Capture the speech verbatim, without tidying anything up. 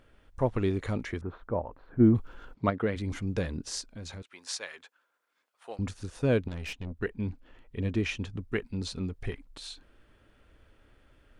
properly the country of the Scots, who, migrating from thence, as has been said, formed the third nation in Britain, in addition to the Britons and the Picts.